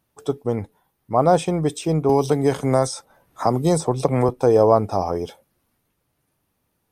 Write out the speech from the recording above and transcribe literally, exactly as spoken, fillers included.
Хүүхдүүд минь манай шинэ бичгийн дуулангийнхнаас хамгийн сурлага муутай яваа нь та хоёр.